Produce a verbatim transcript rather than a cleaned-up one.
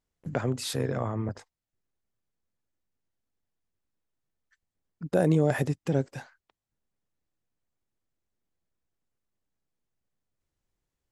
بحمد الشاعري أوي عامة. ده أنهي واحد التراك ده؟